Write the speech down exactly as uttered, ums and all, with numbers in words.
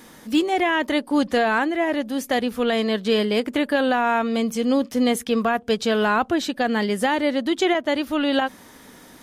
Vinerea trecută, ANRE a redus tariful la energie electrică, l-a menținut neschimbat pe cel la apă și canalizare. Reducerea tarifului la